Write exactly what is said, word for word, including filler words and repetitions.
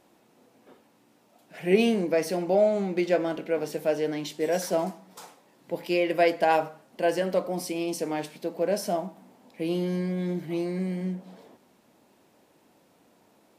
Hrim vai ser um bom Bija Mantra para você fazer na inspiração, porque ele vai estar tá trazendo tua consciência mais para o teu coração. Hrim, Hrim.